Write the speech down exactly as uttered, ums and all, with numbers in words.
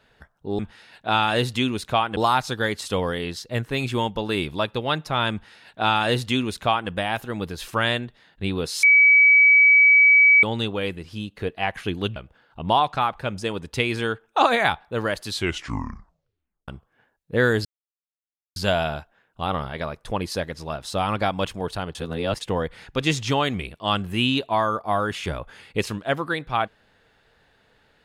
Uh, this dude was caught in lots of great stories and things you won't believe. Like the one time uh, this dude was caught in a bathroom with his friend, and he was the only way that he could actually live him. A mall cop comes in with a taser. Oh, yeah, the rest is history. There is, uh, well, I don't know, I got like twenty seconds left, so I don't got much more time to tell the other story. But just join me on The R R Show. It's from Evergreen Pod.